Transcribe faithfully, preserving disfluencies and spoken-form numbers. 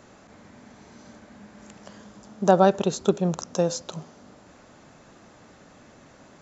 давай приступим к тесту